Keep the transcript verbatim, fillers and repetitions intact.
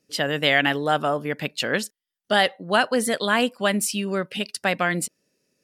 each other there. And I love all of your pictures. But what was it like once you were picked by Barnes?